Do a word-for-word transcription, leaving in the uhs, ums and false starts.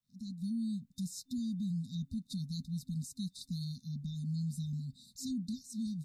that very disturbing uh, picture that was being sketched there uh, by Nimzamo. So does he have